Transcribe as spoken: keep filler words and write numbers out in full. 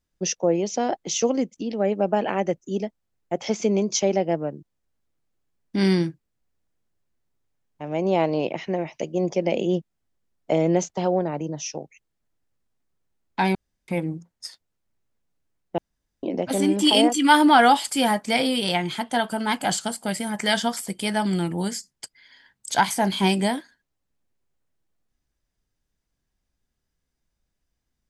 مش كويسة، الشغل تقيل وهيبقى بقى القعدة تقيلة، هتحسي ان انت شايلة جبل. امم. كمان يعني احنا محتاجين كده ايه، آه ناس تهون علينا الشغل. ايوه، فهمت. بس لكن انتي الحياة. انتي مهما روحتي هتلاقي، يعني حتى لو كان معاكي اشخاص كويسين هتلاقي شخص كده من الوسط مش احسن حاجة.